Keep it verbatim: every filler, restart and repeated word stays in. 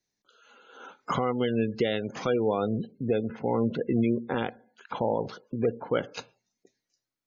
Carmen and Dan Plawan then formed a new act called The Quick.